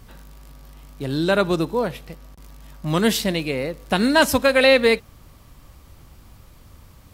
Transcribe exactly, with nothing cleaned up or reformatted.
ಎಲ್ಲರ ಬದುಕು ಅಷ್ಟೆ. ಮನುಷ್ಯನಿಗೆ ತನ್ನ ಸುಖಗಳೇ ಬೇಕು.